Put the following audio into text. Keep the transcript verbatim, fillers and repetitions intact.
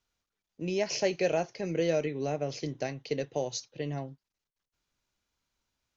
Ni allai gyrraedd Cymru o rywle fel Llundain cyn y post prynhawn.